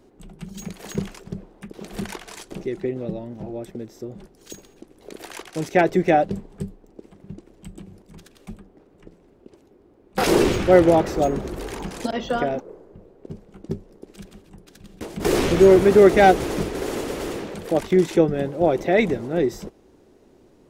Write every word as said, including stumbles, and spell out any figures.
Okay, Peyton got long. I'll watch mid still. One's cat, two cat. Fire box, got him. Nice shot. Cat. Mid door, mid door cat. Fuck, huge kill, man. Oh, I tagged him. Nice.